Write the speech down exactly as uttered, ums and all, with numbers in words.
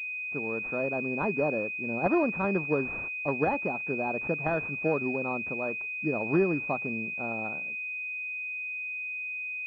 afterwards, right? I mean, I get it. You know, everyone kind of was a wreck after that, except Harrison Ford, who went on to, like, you know, really fucking uh,